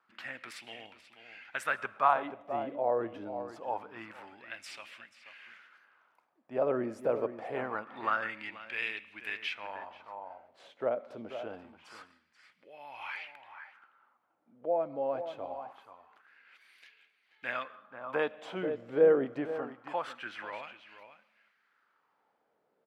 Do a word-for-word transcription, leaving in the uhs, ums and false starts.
campus law as they debate the origins of evil and suffering. The other is that of a parent laying in bed with their child, strapped to machines. Why? Why my child? Now, they're two very different postures, right?